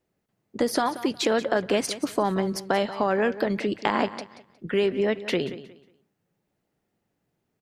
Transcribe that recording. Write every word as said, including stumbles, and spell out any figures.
The song featured a guest performance by horror country act Graveyard Train.